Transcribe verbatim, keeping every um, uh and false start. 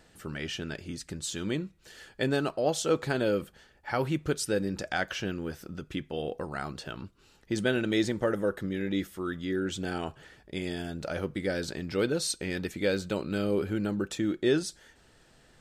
information that he's consuming. And then also kind of how he puts that into action with the people around him. He's been an amazing part of our community for years now, and I hope you guys enjoy this. And if you guys don't know who number two is,